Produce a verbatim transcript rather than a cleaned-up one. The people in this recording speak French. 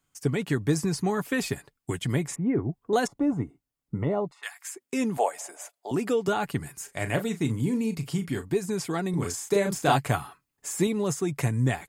to make your business more efficient, which makes you less busy. Mail checks, invoices, legal documents, and everything you need to keep your business running with Stamps dot com. Seamlessly connect